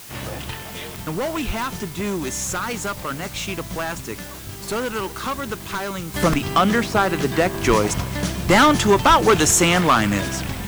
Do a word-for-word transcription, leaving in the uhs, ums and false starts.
And what we have to do is size up our next sheet of plastic so that it'll cover the piling from the underside of the deck joist down to about where the sand line is.